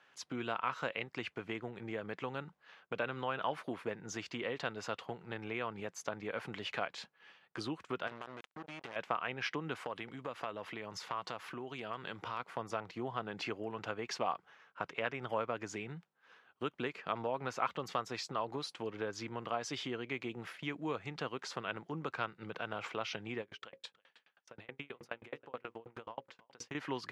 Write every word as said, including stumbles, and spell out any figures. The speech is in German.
Spüle Ache endlich Bewegung in die Ermittlungen? Mit einem neuen Aufruf wenden sich die Eltern des ertrunkenen Leon jetzt an die Öffentlichkeit. Gesucht wird ein Mann mit Hoodie, der etwa eine Stunde vor dem Überfall auf Leons Vater Florian im Park von Sankt Johann in Tirol unterwegs war. Hat er den Räuber gesehen? Rückblick: Am Morgen des achtundzwanzigsten August wurde der siebenunddreißigjährige gegen vier Uhr hinterrücks von einem Unbekannten mit einer Flasche niedergestreckt. Sein Handy und sein Geldbeutel wurden geraubt. Das hilflose